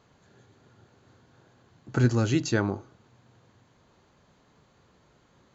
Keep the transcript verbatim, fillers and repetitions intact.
предложи тему